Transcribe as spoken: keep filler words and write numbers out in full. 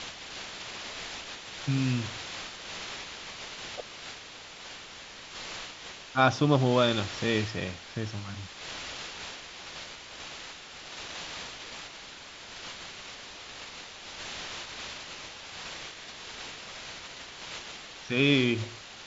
Mm. Ah, Sumo es muy bueno. Sí, sí, sí, son buenos. Sí.